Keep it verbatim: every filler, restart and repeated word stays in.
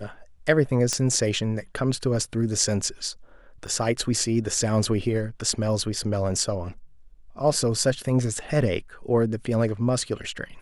Everything is sensation that comes to us through the senses. The sights we see, the sounds we hear, the smells we smell, and so on. Also, such things as headache or the feeling of muscular strain.